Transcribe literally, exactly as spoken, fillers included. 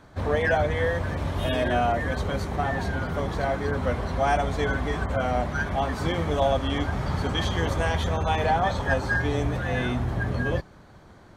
parade out here, and uh, I'm going to spend some time with some of the folks out here, but I'm glad I was able to get uh, on Zoom with all of you. So this year's National Night Out has been a, a little